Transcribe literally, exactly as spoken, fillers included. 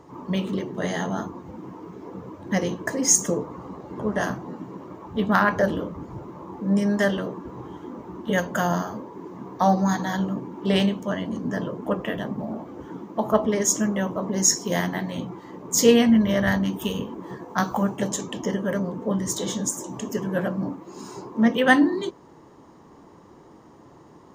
మిగిలిపోయావా? మరి క్రీస్తు కూడా ఈ మాటలు, నిందలు, ఈ యొక్క అవమానాలు, లేనిపోని నిందలు, కొట్టడము, ఒక ప్లేస్ నుండి ఒక ప్లేస్కి ఆయనని చేయని నేరానికి ఆ కోర్టుల చుట్టూ తిరగడము, పోలీస్ స్టేషన్స్ చుట్టూ తిరగడము, మరి ఇవన్నీ